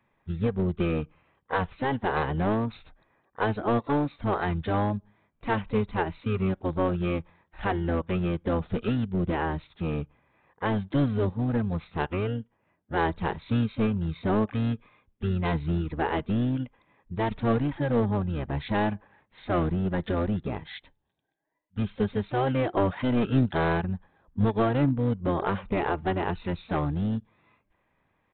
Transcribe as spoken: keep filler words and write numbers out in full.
یه بوده افضل و اعلاست، از آغاز تا انجام تحت تأثیر قوای خلاقه دافعی بوده است که از دو ظهور مستقل و تأسیس میثاقی بی‌نظیر و عدیل در تاریخ روحانی بشر ساری و جاری گشت. بیست و سه سال آخر این قرن مقارن بود با عهد اول عصر ثانی